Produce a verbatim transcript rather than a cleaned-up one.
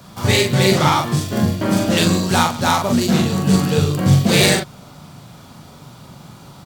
Bibbly bop, loo lop, lop, a bibbly loo loo loo.